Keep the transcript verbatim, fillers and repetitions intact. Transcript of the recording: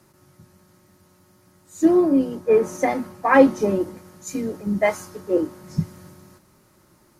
Sully is sent by Jake to investigate.